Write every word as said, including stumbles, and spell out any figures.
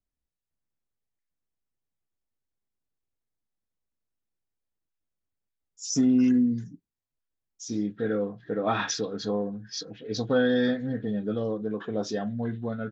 Sí, sí, pero, pero ah, eso, eso, eso, eso fue, en mi opinión, de lo, de lo que lo hacía muy bueno